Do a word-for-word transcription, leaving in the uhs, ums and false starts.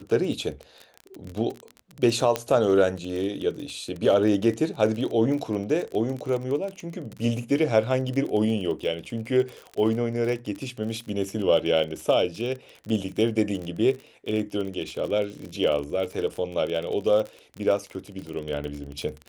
için bu beş altı tane öğrenciyi ya da işte bir araya getir, hadi bir oyun kurun de, oyun kuramıyorlar çünkü bildikleri herhangi bir oyun yok yani. Çünkü oyun oynayarak yetişmemiş bir nesil var yani. Sadece bildikleri dediğin gibi elektronik eşyalar, cihazlar, telefonlar, yani o da biraz kötü bir durum yani bizim için.